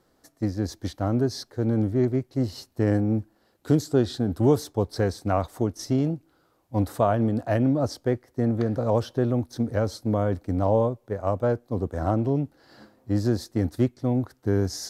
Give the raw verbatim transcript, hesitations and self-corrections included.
dieses Bestandes können wir wirklich den künstlerischen Entwurfsprozess nachvollziehen und vor allem in einem Aspekt, den wir in der Ausstellung zum ersten Mal genauer bearbeiten oder behandeln, ist es die Entwicklung des